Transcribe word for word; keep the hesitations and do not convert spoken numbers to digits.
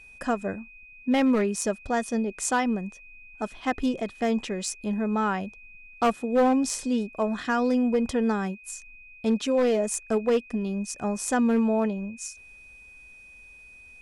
cover memories of pleasant excitement, of happy adventures in her mind, of warm sleep on howling winter nights, and joyous awakenings on summer mornings.